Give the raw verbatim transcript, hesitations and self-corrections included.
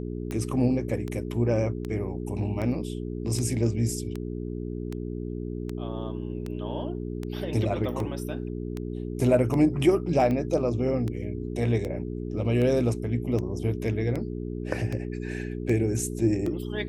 que es como una caricatura, pero con humanos. No sé si la has visto. Um, no. ¿En qué plataforma está? Te la recomiendo. Yo, la neta, las veo en, en Telegram. La mayoría de las películas las veo en Telegram. Pero este... No sabía